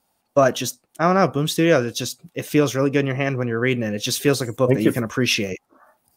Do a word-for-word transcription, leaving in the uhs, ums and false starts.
but just I don't know, Boom Studios. It just it feels really good in your hand when you're reading it. It just feels like a book Thank that you. you can appreciate.